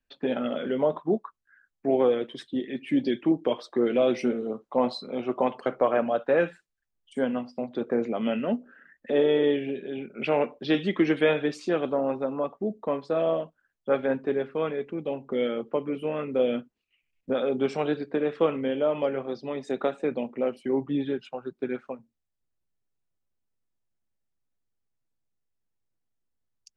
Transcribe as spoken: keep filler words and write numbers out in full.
acheté un- le MacBook pour euh, tout ce qui est études et tout, parce que là, je, quand, je compte préparer ma thèse. Je suis un instance de thèse là maintenant. Et je- genre, j'ai dit que je vais investir dans un MacBook, comme ça, j'avais un téléphone et tout, donc euh, pas besoin de, de, de changer de téléphone. Mais là, malheureusement, il s'est cassé, donc là, je suis obligé de changer de téléphone.